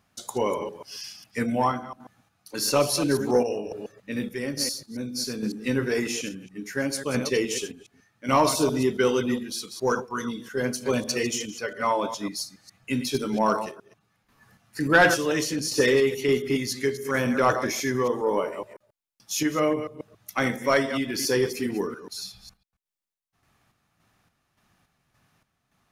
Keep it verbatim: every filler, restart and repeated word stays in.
quo and want a substantive role in advancements in innovation in transplantation, and also the ability to support bringing transplantation technologies into the market. Congratulations to A A K P's good friend, Doctor Shuvo Roy. Shuvo, I invite you to say a few words.